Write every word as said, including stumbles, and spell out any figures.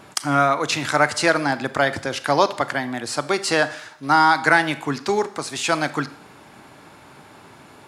очень характерное для проекта «Эшколот», по крайней мере, событие на грани культур, посвященное культуре